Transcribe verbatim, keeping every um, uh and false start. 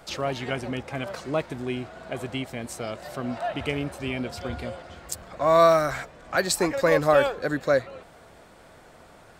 Strides you guys have made kind of collectively as a defense uh, from beginning to the end of spring camp? Uh, I just think playing hard every play.